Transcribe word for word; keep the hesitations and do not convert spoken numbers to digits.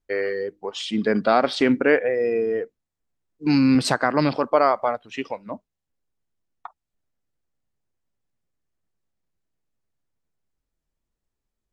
eh, pues intentar siempre eh, mm, sacar lo mejor para, para tus hijos, ¿no?